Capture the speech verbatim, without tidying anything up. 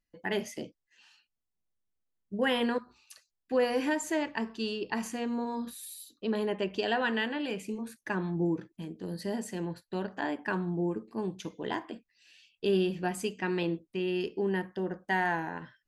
¿Te parece? Bueno, puedes hacer, aquí hacemos, imagínate, aquí a la banana le decimos cambur, entonces hacemos torta de cambur con chocolate. Es básicamente una torta